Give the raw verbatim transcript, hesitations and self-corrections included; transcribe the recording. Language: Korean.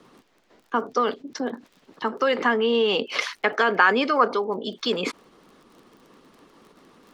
닭도리, 닭도리탕이 약간 난이도가 조금 있긴 있어.